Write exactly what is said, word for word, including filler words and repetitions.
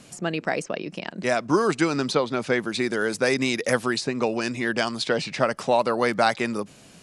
money price while you can. Yeah, Brewers doing themselves no favors either, as they need every single win here down the stretch to try to claw their way back into the